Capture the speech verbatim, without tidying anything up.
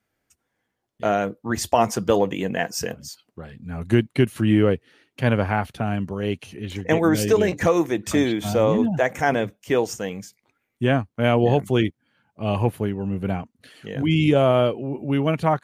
uh, responsibility in that sense. Right. No, good, good for you. I kind of a halftime break is your, and we're still in COVID too. So yeah. that kind of kills things. Yeah. Yeah. Well, yeah. hopefully, uh, hopefully we're moving out. Yeah. We, uh, we want to talk